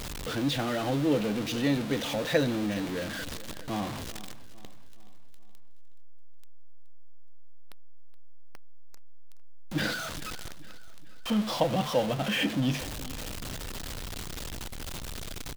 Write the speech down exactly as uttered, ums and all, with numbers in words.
很强，然后弱者就直接就被淘汰的那种感觉啊。好吧，好吧，你。